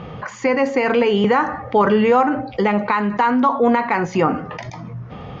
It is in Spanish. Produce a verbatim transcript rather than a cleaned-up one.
de ser leída por Lorne cantando una canción.